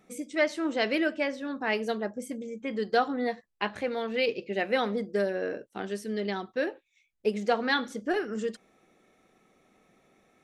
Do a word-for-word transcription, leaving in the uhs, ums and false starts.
Situation où j'avais l'occasion, par exemple, la possibilité de dormir après manger et que j'avais envie de enfin, je somnolais un peu et que je dormais un petit peu, je